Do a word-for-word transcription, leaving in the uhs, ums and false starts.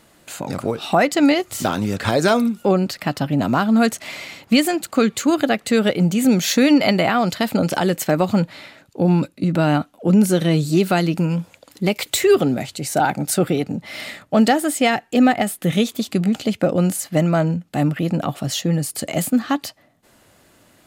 Jawohl. Heute mit Daniel Kaiser und Katharina Marenholz. Wir sind Kulturredakteure in diesem schönen N D R und treffen uns alle zwei Wochen, um über unsere jeweiligen Lektüren, möchte ich sagen, zu reden. Und das ist ja immer erst richtig gemütlich bei uns, wenn man beim Reden auch was Schönes zu essen hat.